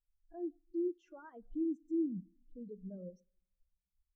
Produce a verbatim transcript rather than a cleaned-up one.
"Oh, do try, please do," pleaded Lois.